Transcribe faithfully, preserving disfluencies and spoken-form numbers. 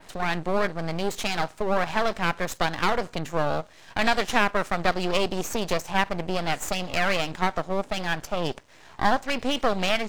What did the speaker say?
were on board when the News Channel four helicopter spun out of control. Another chopper from W A B C just happened to be in that same area and caught the whole thing on tape. All three people managed